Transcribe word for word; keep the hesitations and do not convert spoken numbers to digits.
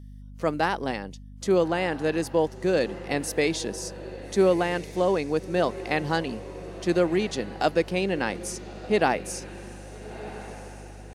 From that land, to a land that is both good and spacious, to a land flowing with milk and honey, to the region of the Canaanites, Hittites,